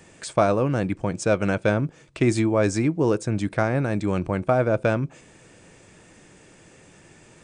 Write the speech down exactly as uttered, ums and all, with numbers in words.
Philo ninety point seven F M, K Z Y Z, Willits and Ukiah ninety-one point five F M,